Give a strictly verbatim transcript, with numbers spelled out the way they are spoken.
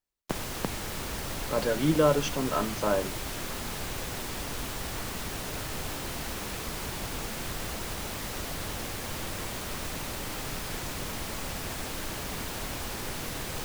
Batterieladestand anzeigen.